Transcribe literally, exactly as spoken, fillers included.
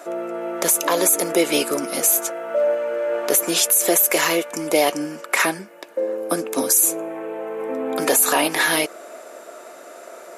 dass alles in Bewegung ist, dass nichts festgehalten werden kann und muss und dass Reinheit